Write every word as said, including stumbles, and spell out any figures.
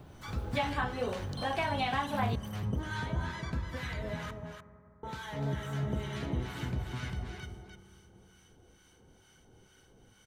ยังทำอยู่แล้วแกเป็นไงบ้างสบายดี